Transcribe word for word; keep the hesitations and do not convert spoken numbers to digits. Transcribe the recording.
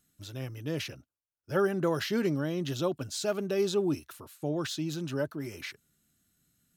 and ammunition. Their indoor shooting range is open seven days a week for four seasons recreation.